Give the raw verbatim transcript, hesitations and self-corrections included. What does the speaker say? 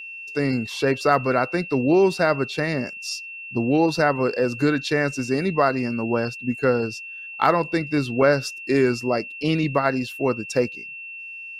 thing shapes out. But I think the Wolves have a chance. The Wolves have a, as good a chance as anybody in the West, because I don't think this West is like anybody's for the taking.